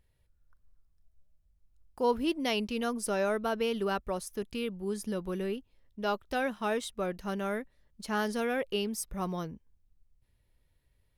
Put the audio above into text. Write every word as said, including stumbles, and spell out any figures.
Covid নাইণ্টিনক জয়ৰ বাবে লোৱা প্ৰস্তুতিৰ বুজ ল'বলৈ ডক্টৰ হৰ্ষ বৰ্ধনৰ ঝাঁঝৰৰ এইমছ ভ্ৰমণ